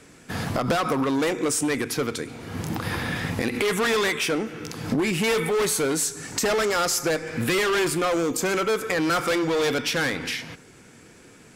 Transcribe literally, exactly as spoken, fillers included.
about the relentless negativity. In every election, we hear voices telling us that there is no alternative and nothing will ever change.